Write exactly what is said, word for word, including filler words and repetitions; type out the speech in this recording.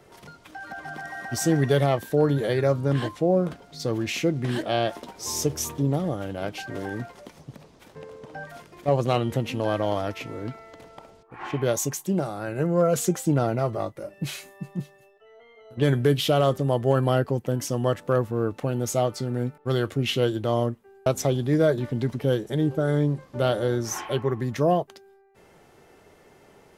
You see, we did have forty-eight of them before, so we should be at sixty-nine, actually. That was not intentional at all, actually. Should be at sixty-nine, and we're at sixty-nine. How about that? Again, a big shout out to my boy Michael. Thanks so much, bro, for pointing this out to me. Really appreciate you, dog. That's how you do that. You can duplicate anything that is able to be dropped.